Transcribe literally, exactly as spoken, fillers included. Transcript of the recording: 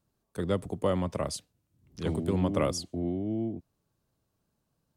когда я покупаю матрас. Я купил матрас.